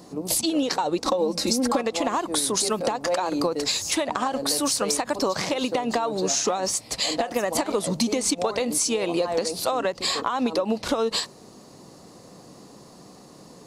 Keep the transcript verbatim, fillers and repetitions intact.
წინ იყავით ყოველთვის თქვენ და ჩვენ არ გსურს რომ დაგკარგოთ ჩვენ არ გსურს რომ საქართველოს ხელიდან გაუშვას რადგანაც საქართველოს უდიდესი პოტენციალი აქვს და სწორედ ამიტომ უფრო